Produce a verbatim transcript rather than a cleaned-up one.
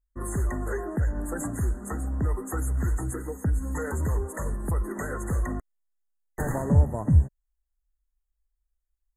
Lova, lova.